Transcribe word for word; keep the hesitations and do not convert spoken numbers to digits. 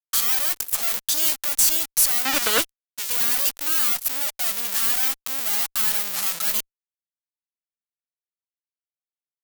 भारत फर्किएपछि चन्दले ब्यारेकमा आफ्नो अभिभावक हुन आरम्भ गरे।